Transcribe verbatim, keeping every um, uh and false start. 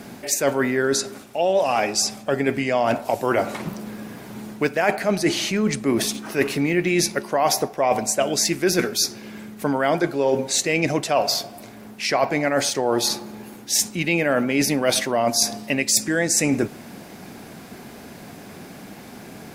next several years, all eyes are going to be on Alberta. With that comes a huge boost to the communities across the province that will see visitors from around the globe staying in hotels, shopping in our stores, eating in our amazing restaurants, and experiencing the